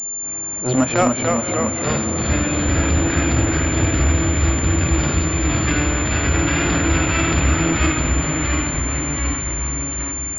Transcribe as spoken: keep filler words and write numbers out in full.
Zma shot, shot, shot, shot.